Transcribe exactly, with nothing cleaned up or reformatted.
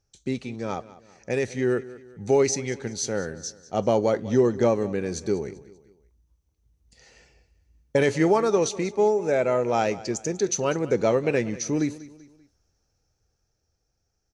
speaking up, and if you're voicing your concerns about what your government is doing. And if you're one of those people that are like just intertwined with the government and you truly